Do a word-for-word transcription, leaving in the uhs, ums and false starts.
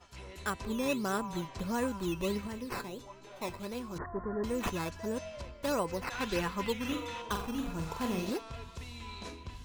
আপোনাৰ মা বৃদ্ধ আৰু দুৰ্বল হোৱালৈ চাই সঘনাই হস্পিটেললৈ যোৱাৰ ফলত তেওঁৰ অৱস্থা বেয়া হ'ব বুলি আপুনি ভয় খোৱা নাইনে?